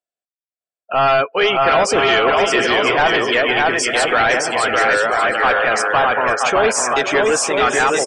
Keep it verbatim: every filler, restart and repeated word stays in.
Uh, what you can also uh, do also is, if you haven't yet, you haven't subscribed on your podcast platform of choice. If you're listening on Apple